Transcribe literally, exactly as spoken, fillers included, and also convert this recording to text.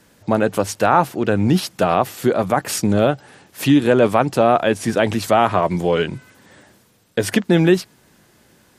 man etwas darf oder nicht darf, für Erwachsene viel relevanter, als sie es eigentlich wahrhaben wollen. Es gibt nämlich